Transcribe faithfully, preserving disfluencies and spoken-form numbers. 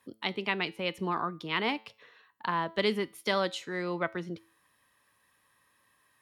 I think I might say it's more organic, uh, but is it still a true representation